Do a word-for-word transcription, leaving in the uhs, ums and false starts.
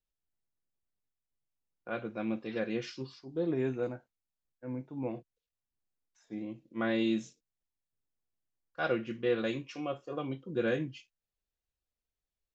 Cara, da manteigaria chuchu, beleza, né? É muito bom. Sim, mas, cara, o de Belém tinha uma fila muito grande.